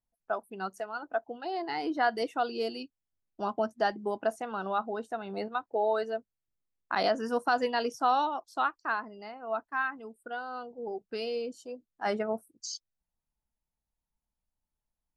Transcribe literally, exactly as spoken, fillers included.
para o final de semana para comer, né? E já deixo ali ele uma quantidade boa para a semana. O arroz também, mesma coisa. Aí, às vezes, vou fazendo ali só, só a carne, né? Ou a carne, ou o frango, ou o peixe. Aí já vou...